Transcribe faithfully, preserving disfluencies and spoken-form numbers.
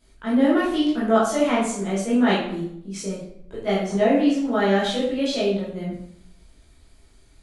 "I know my feet are not so handsome as they might be," he said, "but that is no reason why I should be ashamed of them."